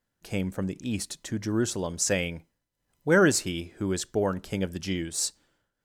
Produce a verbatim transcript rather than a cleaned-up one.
came from the east to Jerusalem, saying, "Where is he who is born King of the Jews?